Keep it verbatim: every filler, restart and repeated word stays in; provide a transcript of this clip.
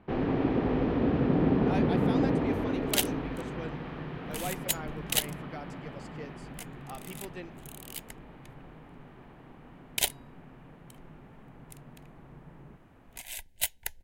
I, I found that to be a funny question because when my wife and I were praying for God to give us kids, uh, people didn't...